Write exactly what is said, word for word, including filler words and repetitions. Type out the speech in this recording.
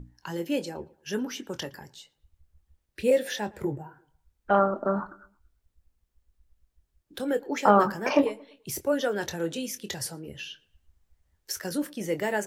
ale wiedział, że musi poczekać. Pierwsza próba. Tomek usiadł na kanapie i spojrzał na czarodziejski czasomierz. Wskazówki zegara